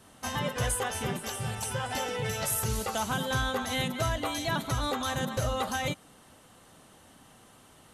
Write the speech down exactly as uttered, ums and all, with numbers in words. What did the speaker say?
सुतहला में गलिया हमर दोहै